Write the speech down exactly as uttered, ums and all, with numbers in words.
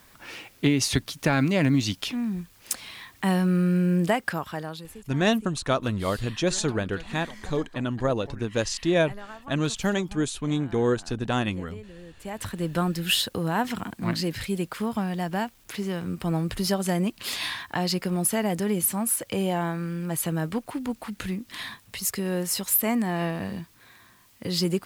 et ce qui t'a amené à la musique. Mm. Um, d'accord. Alors, je sais the man from Scotland Yard had just surrendered hat, coat and umbrella to the vestiaire and was turning through swinging doors to the dining room. Le théâtre des Bains-Douches au Havre. Donc ouais. J'ai pris des cours euh, là-bas plus, euh, pendant plusieurs années. Euh, j'ai commencé à l'adolescence et euh, bah, ça m'a beaucoup beaucoup plu puisque sur scène euh, j'ai découvert